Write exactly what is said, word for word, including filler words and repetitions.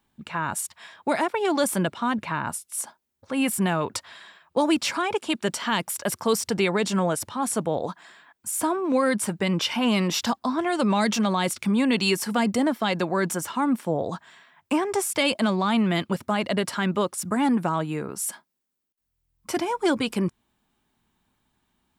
podcast, wherever you listen to podcasts. Please note, while we try to keep the text as close to the original as possible, some words have been changed to honor the marginalized communities who've identified the words as harmful, and to stay in alignment with Bite at a Time Books' brand values. Today we'll be con-